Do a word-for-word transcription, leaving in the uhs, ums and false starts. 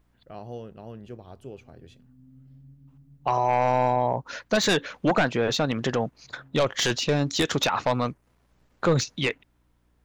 然后然后你就把它做出来就行了。哦，但是我感觉像你们这种要直接接触甲方的，更也